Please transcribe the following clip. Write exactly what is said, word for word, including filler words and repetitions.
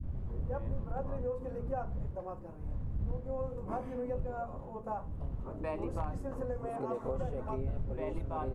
ये अपनी बरादरी में उसके लिए क्या इक़दाम कर रही है, क्योंकि वो भारतीय नोयत का वो था। पहली बात सिलसिले में पहली बात